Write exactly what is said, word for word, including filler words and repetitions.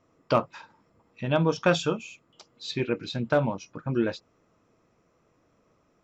top. En ambos casos, si representamos, por ejemplo, la